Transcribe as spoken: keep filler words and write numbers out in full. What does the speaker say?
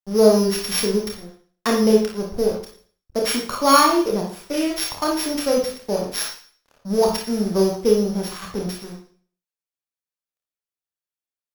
rose to salute her and make report, but she cried in a fierce, concentrated voice, "What evil thing has happened to you?"